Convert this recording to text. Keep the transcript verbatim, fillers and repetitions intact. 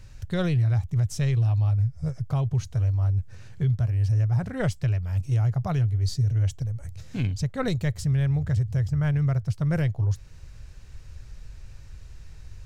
Kölin ja lähtivät seilaamaan, kaupustelemaan ympäriinsä ja vähän ryöstelemäänkin ja aika paljonkin vissiin ryöstelemäänkin. Hmm. Se Kölin keksiminen mun käsittääkseni, mä en ymmärrä tuosta merenkulusta.